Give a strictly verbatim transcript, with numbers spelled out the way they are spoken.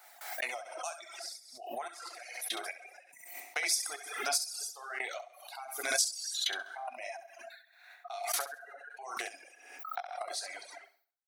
And you're like, what is, what does this guy have to do with it? Basically, this is the story of confidence, Mister Con Man. Uh, Frederick Borden. I don't know how to say it.